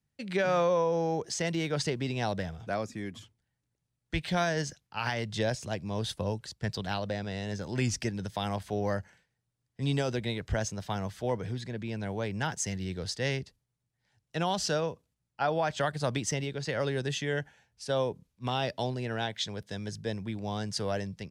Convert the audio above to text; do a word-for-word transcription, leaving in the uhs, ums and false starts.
go San Diego State beating Alabama. That was huge. Because I just, like most folks, penciled Alabama in as at least getting to the Final Four. And you know they're going to get pressed in the Final Four, but who's going to be in their way? Not San Diego State. And also, I watched Arkansas beat San Diego State earlier this year, so my only interaction with them has been we won, so I didn't think